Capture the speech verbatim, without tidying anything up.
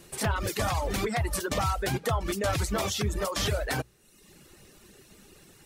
Time to go. We headed to the bar, baby, don't be nervous. No shoes, no shirt.